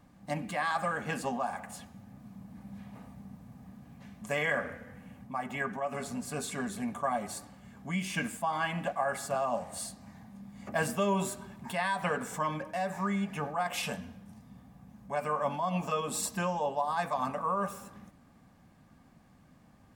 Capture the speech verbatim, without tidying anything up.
and gather his elect. There, my dear brothers and sisters in Christ, we should find ourselves as those gathered from every direction, whether among those still alive on earth